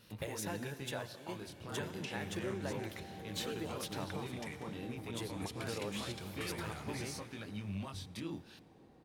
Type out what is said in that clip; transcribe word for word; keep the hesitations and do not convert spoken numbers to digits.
ऐसा घर चाहिए जहाँ नेचुरल लाइट की व्यवस्था हो, मुझे रोशनी की व्यवस्था हो।